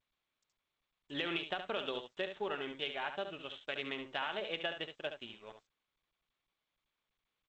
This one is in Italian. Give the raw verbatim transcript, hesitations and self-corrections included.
Le unità prodotte furono impiegate ad uso sperimentale ed addestrativo.